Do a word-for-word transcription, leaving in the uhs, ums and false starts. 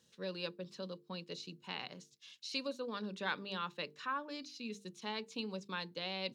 really up until the point that she passed. She was the one who dropped me off at college. She used to tag team with my dad